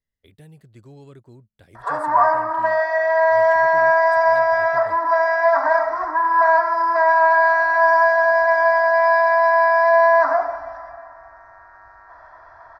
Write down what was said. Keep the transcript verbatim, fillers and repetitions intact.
Titanic దిగువ వరకు dive చేసి వెళ్ళటానికి ఆ యువకుడు చాలా భయపడ్డాడు.